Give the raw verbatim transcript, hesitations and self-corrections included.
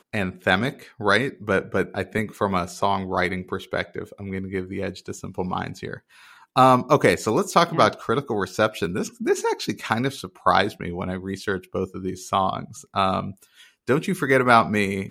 anthemic, right? But but I think from a songwriting perspective, I'm going to give the edge to Simple Minds here. Um, okay, so let's talk yeah. about critical reception. This this actually kind of surprised me when I researched both of these songs. Um, Don't You Forget About Me